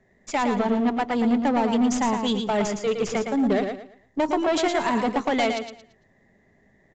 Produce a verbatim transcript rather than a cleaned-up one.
Si Alvaro napatayin ng tawagin ng sa akin para sa thirty second door, no commercial na agad ako large.